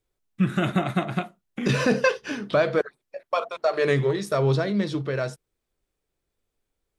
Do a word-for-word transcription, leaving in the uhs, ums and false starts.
Vale, pero es parte también egoísta. Vos ahí me superaste.